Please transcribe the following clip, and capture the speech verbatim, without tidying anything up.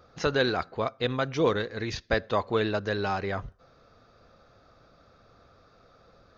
La frequenza dell'acqua è maggiore rispetto a quella dell'aria.